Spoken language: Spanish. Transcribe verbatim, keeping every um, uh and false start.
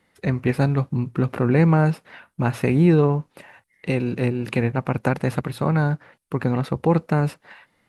empiezan los, los problemas más seguido, el, el querer apartarte de esa persona porque no la soportas.